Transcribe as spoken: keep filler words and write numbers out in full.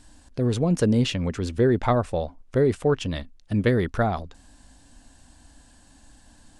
There was once a nation which was very powerful, very fortunate, and very proud.